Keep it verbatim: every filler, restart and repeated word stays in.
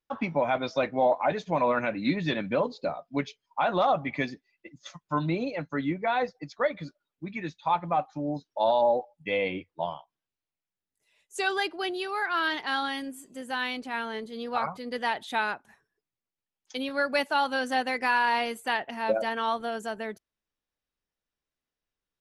people have this like, well, I just want to learn how to use it and build stuff, which I love because for me and for you guys, it's great because we can just talk about tools all day long. So like when you were on Ellen's Design Challenge and you walked uh-huh. into that shop and you were with all those other guys that have yeah. done all those other